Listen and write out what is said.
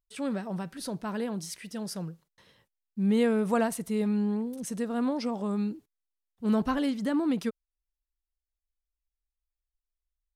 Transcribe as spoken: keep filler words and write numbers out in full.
on va, on va plus en parler, en discuter ensemble. Mais euh, voilà, c'était, c'était vraiment genre... Euh, on en parlait évidemment, mais que